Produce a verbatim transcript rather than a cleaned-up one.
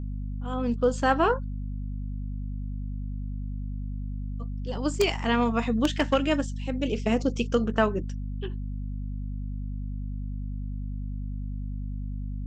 اه، من فوق سبعة. لا بصي، انا ما بحبوش كفرجة، بس بحب الافيهات والتيك توك بتاعه جدا.